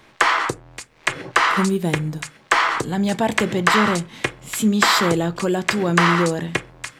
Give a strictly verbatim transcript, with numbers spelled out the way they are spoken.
Convivendo, la mia parte peggiore si miscela con la tua migliore.